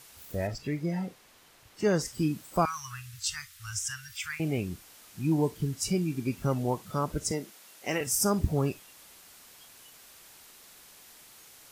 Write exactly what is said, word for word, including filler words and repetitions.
Faster yet? Just keep following the checklist and the training. You will continue to become more competent, and at some point,